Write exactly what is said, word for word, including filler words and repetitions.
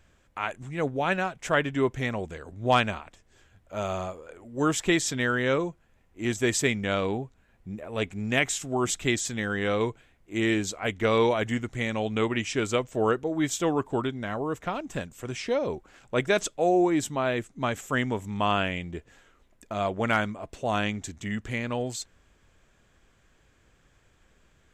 I, you know, why not try to do a panel there? Why not? Uh, worst case scenario is they say no. Like next worst case scenario is I go, I do the panel, nobody shows up for it, but we've still recorded an hour of content for the show. Like that's always my my frame of mind uh, when I'm applying to do panels.